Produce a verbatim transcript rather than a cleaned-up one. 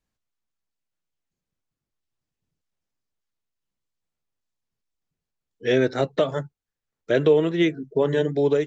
Evet, hatta ha, ben de onu diyecektim. Konya'nın buğdayı